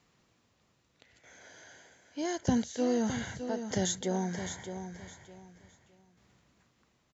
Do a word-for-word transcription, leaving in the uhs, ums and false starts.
я танцую под дождем